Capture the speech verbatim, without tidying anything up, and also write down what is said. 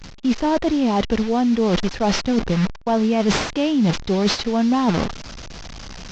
He saw that he had but one door to thrust open, while he had a skein of doors to unravel.